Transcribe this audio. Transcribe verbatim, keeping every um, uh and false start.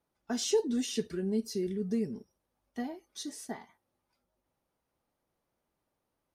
А що дужче пригнічує людину – те чи се?